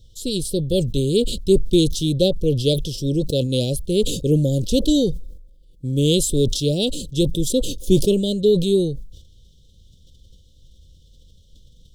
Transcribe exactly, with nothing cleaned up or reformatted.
इस बड्डे ते पेचीदा प्रोजैक्ट शुरू करने आस्तै रोमांचत हो? में सोचेआ जे तुस फिकरमंद होगेओ।